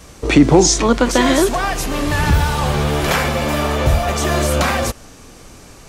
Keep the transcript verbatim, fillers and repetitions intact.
People. Slip of the hand?